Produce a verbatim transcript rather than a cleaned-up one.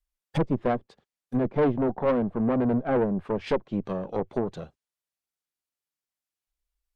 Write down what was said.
petty theft, an occasional coin from running an errand for a shopkeeper or porter.